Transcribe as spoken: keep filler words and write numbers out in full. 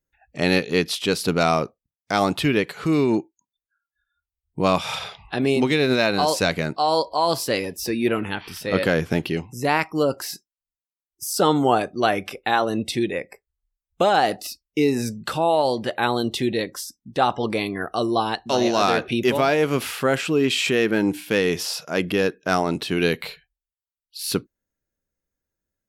And it, it's just about Alan Tudyk, who, well, I mean, we'll get into that in I'll, a second. I'll I'll say it so you don't have to say okay, it. Okay, thank you. Zach looks somewhat like Alan Tudyk, but is called Alan Tudyk's doppelganger a lot by a lot. Other people. If I have a freshly shaven face, I get Alan Tudyk. Su-